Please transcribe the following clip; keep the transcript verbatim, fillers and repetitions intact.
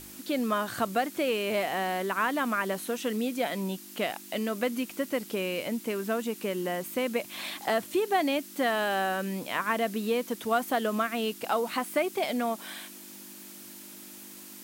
يمكن ما خبرتي العالم على السوشيال ميديا انك انه بدك تتركي انت وزوجك السابق، في بنات عربيات تواصلوا معك او حسيتي انه